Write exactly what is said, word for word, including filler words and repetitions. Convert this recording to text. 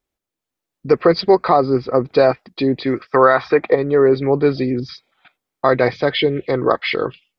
The principal causes of death due to thoracic aneurysmal disease are dissection and rupture.